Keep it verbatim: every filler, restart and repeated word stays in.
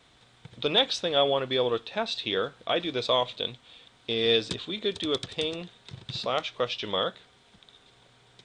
The next thing I want to be able to test here, I do this often, is if we could do a ping slash question mark,